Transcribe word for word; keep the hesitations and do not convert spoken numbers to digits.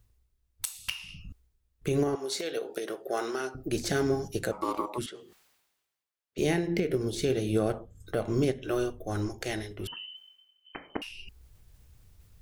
Ping'o mchele obedo kwan ma gichamo i kabedo duto. Pien tedo mchele yot dok mit loyo kwan mukene duto.